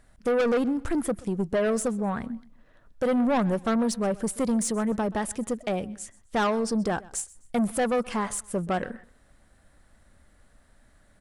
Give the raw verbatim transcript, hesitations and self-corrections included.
They were laden principally with barrels of wine, but in one the farmer's wife was sitting surrounded by baskets of eggs, fowls and ducks, and several casks of butter.